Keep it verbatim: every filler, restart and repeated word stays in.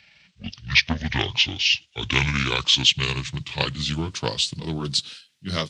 with least privilege access. Identity access management tied to Zero Trust. In other words, you have